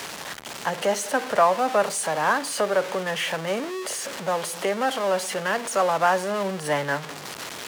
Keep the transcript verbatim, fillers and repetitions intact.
Aquesta prova versarà sobre coneixements dels temes relacionats a la base onzena.